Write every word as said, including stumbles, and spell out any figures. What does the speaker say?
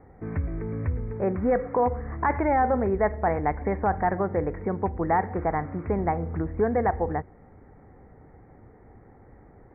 El IEPCO ha creado medidas para el acceso a cargos de elección popular que garanticen la inclusión de la población.